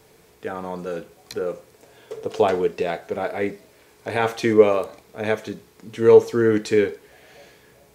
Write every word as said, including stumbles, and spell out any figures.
down on the the, the plywood deck. But I, I I have to uh, I have to drill through to